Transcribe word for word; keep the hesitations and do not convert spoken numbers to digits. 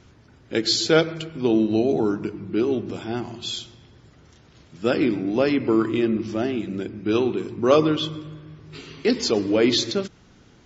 Except the Lord build the house, they labor in vain that build it. Brothers, it's a waste of